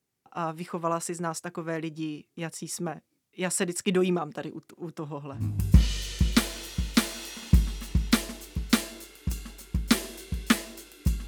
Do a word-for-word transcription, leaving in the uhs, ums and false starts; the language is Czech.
a vychovala si z nás takové lidi, jací jsme. Já se vždycky dojímám tady u, u tohohle.